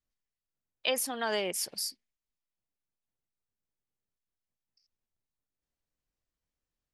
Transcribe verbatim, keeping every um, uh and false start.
Es uno de esos.